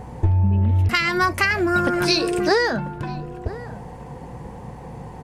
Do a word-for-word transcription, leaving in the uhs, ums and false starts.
カモカモこっち。うん。